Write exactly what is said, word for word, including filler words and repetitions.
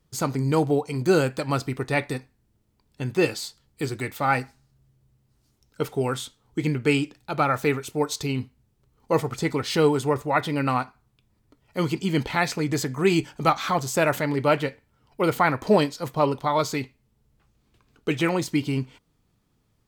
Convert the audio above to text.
something noble and good that must be protected. And this is a good fight. Of course, we can debate about our favorite sports team, or if a particular show is worth watching or not. And we can even passionately disagree about how to set our family budget, or the finer points of public policy. But generally speaking,